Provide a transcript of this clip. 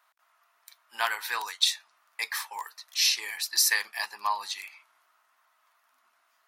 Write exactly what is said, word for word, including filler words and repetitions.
Another village, Ickford, shares the same etymology.